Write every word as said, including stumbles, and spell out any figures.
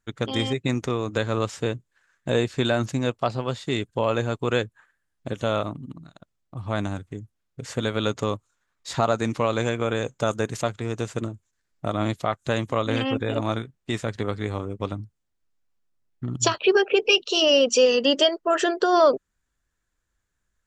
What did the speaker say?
পরীক্ষা হ্যাঁ। দিয়েছি, কিন্তু দেখা যাচ্ছে এই ফ্রিল্যান্সিং এর পাশাপাশি পড়ালেখা করে এটা উম, হয় না আর কি। ছেলেপেলে তো সারাদিন পড়ালেখা করে, তাদেরই চাকরি হইতেছে না। আর আমি পার্ট টাইম পড়ালেখা হ্যাঁ, করে হ্যাঁ। আমার কি চাকরি বাকরি হবে বলেন? হুম। চাকরি বাকরিতে কি, যে রিটেন পর্যন্ত